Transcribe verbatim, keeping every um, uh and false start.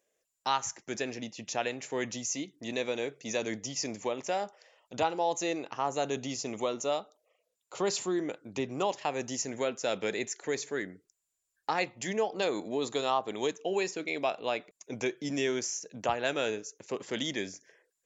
ask potentially to challenge for a G C. You never know. He's had a decent Vuelta. Dan Martin has had a decent Vuelta. Chris Froome did not have a decent Vuelta, but it's Chris Froome. I do not know what's going to happen. We're always talking about like the Ineos dilemmas for, for leaders.